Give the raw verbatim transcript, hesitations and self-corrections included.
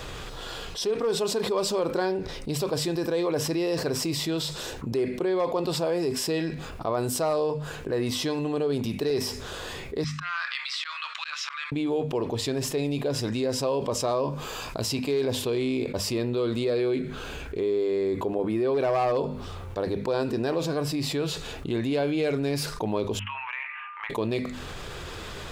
Soy el profesor Sergio Basso Bertrán y en esta ocasión te traigo la serie de ejercicios de Prueba Cuánto Sabes de Excel Avanzado, la edición número veintitrés. Esta emisión no pude hacerla en vivo por cuestiones técnicas el día sábado pasado, así que la estoy haciendo el día de hoy eh, como video grabado para que puedan tener los ejercicios, y el día viernes, como de costumbre, me conecto